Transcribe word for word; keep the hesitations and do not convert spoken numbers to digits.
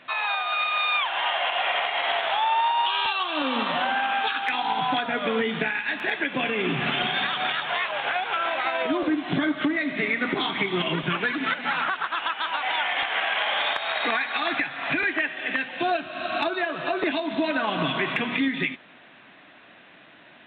I don't believe that. That's everybody. You've all been procreating in the parking lot or something. Right, Archer, who is their, their first? Only, only holds one arm up. It's confusing.